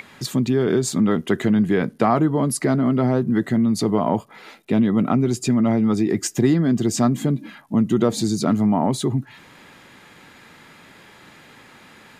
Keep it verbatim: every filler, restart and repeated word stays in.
von dir ist und da, da können wir darüber uns gerne unterhalten. Wir können uns aber auch gerne über ein anderes Thema unterhalten, was ich extrem interessant finde und du darfst es jetzt einfach mal aussuchen.